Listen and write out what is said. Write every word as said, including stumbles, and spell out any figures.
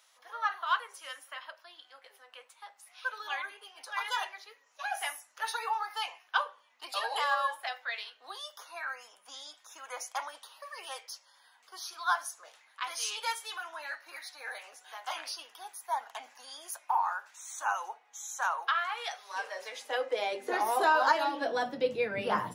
put a lot of thought into, and so hopefully you'll get some good tips. Put a little learn, reading into learn okay. your shoes. Yes. So, I'll show you one more thing. Oh, did you oh, know? So pretty. We carry the cutest, and we carry it because she loves me. Because she doesn't even wear pierced earrings, That's and right. she gets them, and these are so, so I love cute. Those. They're so big. They're all, so, all I y'all that love the big earrings. Yes.